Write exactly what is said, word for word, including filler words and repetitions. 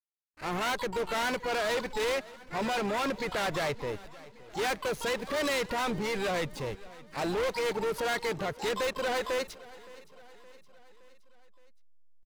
अहाँक दुकान पर अबिते हमर मोन पिता जाइत अछि, किएक तऽ सदिखन एहिठाम भीड़ रहैत छै आ लोक एक दोसरा के धक्के दैत रहैत अछि।